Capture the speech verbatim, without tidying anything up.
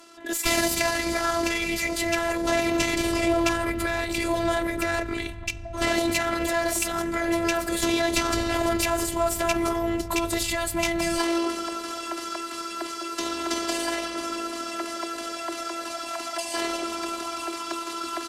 The skin is getting round, maybe drink your night away. Maybe we will not regret, you will not regret me. Laying down under the sun, burning love cause we are young. No one tells us what's done wrong, cause it's just me and you.